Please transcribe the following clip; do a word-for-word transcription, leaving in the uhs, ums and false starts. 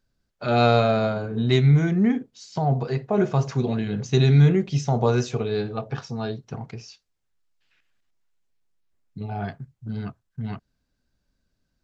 Euh, les menus sont, et pas le fast-food en lui-même, c'est les menus qui sont basés sur les- la personnalité en question. Ouais, ouais, ouais.